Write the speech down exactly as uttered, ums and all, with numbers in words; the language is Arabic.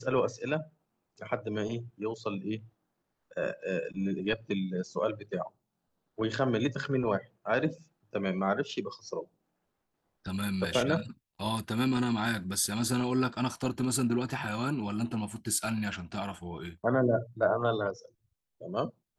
اساله اسئله لحد ما ايه يوصل لايه آه آه لاجابه السؤال بتاعه، ويخمن ليه تخمين واحد. عارف؟ تمام. ما عرفش يبقى خسران. تمام ماشي. اتفقنا؟ أنا- اه تمام انا معاك، بس مثلا اقول لك انا اخترت مثلا دلوقتي حيوان، ولا انت المفروض تسألني عشان تعرف هو ايه؟ انا لا لا انا اللي هسال. تمام.